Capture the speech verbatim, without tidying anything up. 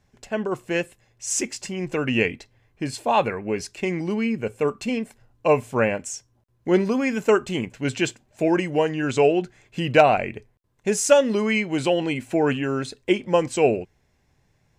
September fifth, sixteen thirty-eight. His father was King Louis the thirteenth of France. When Louis the thirteenth was just forty-one years old, he died. His son Louis was only four years, eight months old.